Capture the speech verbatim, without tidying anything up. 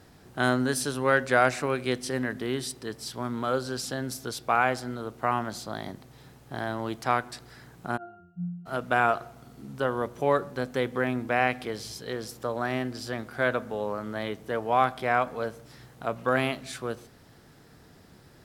Um, this is where Joshua gets introduced. It's when Moses sends the spies into the promised land. Uh, we talked uh, about the report that they bring back is, is the land is incredible, and they, they walk out with a branch with